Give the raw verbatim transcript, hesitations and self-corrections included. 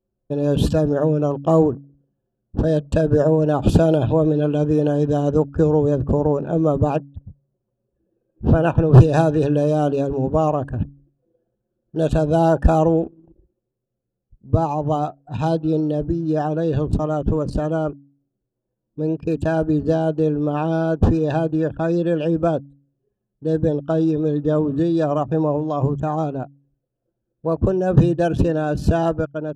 يستمعون القول فيتبعون أحسنه ومن الذين إذا ذكروا يذكرون. أما بعد، فنحن في هذه الليالي المباركة نتذاكر بعض هدي النبي عليه الصلاة والسلام من كتاب زاد المعاد في هدي خير العباد لابن قيم الجوزية رحمه الله تعالى. وكنا في درسنا السابق